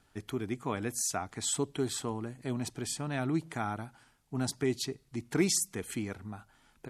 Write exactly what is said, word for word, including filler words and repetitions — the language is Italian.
Letture di Coelet sa che sotto il sole è un'espressione a lui cara, una specie di triste firma,